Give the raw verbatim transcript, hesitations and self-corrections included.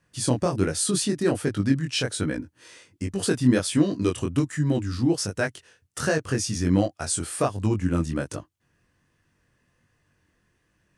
qui s'empare de la société en fait au début de chaque semaine. Et pour cette immersion, notre document du jour s'attaque très précisément à ce fardeau du lundi matin.